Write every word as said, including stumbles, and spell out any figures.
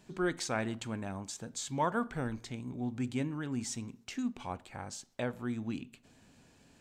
Super excited to announce that Smarter Parenting will begin releasing two podcasts every week.